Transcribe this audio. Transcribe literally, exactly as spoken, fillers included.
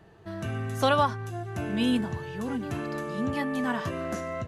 それはミーナは夜になると人間になる。